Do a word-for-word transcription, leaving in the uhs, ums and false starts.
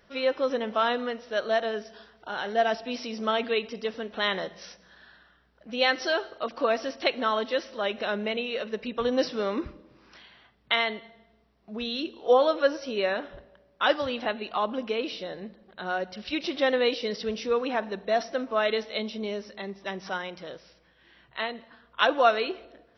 Vehicles and environments that let us uh, let our species migrate to different planets. The answer, of course, is technologists, like uh, many of the people in this room. And we, all of us here, I believe, have the obligation uh, to future generations to ensure we have the best and brightest engineers and, and scientists. And I worry